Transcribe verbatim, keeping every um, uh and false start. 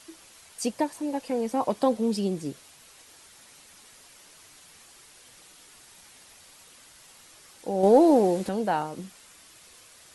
직각삼각형에서 어떤 공식인지. 오, 정답.